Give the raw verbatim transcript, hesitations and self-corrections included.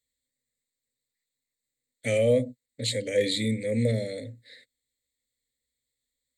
اه، عشان الهيجين هما.